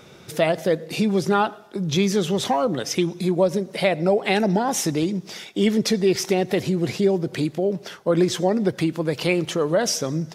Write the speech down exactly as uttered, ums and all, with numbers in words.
The fact that he was not, Jesus was harmless. He he wasn't had no animosity, even to the extent that he would heal the people, or at least one of the people that came to arrest him.